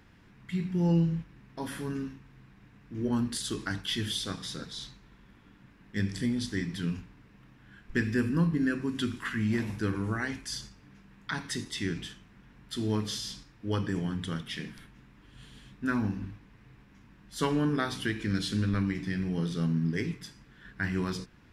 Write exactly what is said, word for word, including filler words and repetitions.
People often want to achieve success in things they do, but they've not been able to create the right attitude towards what they want to achieve. Now, someone last week in a similar meeting was um, late, and he was